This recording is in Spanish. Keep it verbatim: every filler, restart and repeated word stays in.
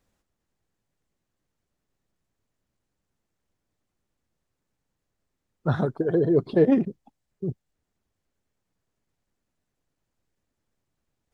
Ok, ok.